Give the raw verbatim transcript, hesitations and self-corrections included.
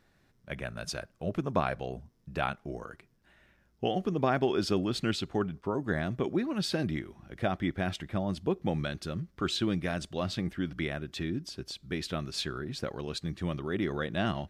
Again, that's at open the bible dot org. Well, Open the Bible is a listener-supported program, but we want to send you a copy of Pastor Cullen's book, Momentum, Pursuing God's Blessing Through the Beatitudes. It's based on the series that we're listening to on the radio right now.